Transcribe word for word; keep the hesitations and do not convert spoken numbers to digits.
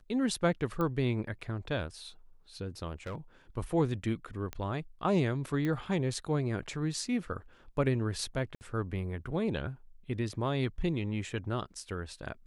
"In respect of her being a countess," said Sancho, before the duke could reply, "I am for your highness going out to receive her, but in respect of her being a duenna, it is my opinion you should not stir a step."